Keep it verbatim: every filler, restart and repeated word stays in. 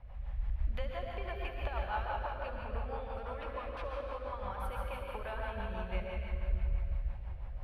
ދެދައްޕިލަ ފިއްތާ ބާރަކަށްގެ ހުރުމުން ރުޅި ކޮންޓްރޯލް ކުރުމަށް މަސައްކަތް ކުރާހެން ހީވެ